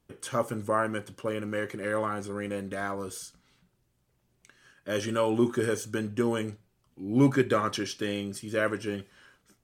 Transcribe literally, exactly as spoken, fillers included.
a tough environment to play in American Airlines Arena in Dallas. As you know, Luka has been doing Luka Doncic things. He's averaging